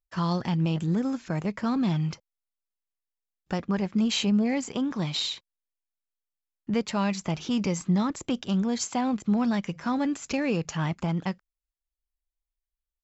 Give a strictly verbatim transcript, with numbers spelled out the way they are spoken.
call and made little further comment. But what of Nishimure's English? The charge that he does not speak English sounds more like a common stereotype than a